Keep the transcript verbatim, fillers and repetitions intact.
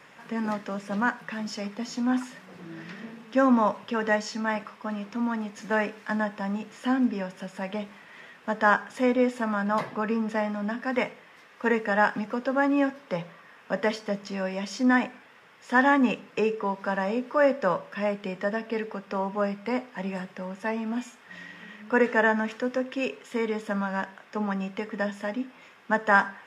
天のお父様、感謝いたします。今日も兄弟姉妹ここに共に集い、あなたに賛美を捧げ、また聖霊様のご臨在の中で、これから御言葉によって私たちを養い、さらに栄光から栄光へと変えていただけることを覚えてありがとうございます。これからのひととき、聖霊様が共にいてくださり、また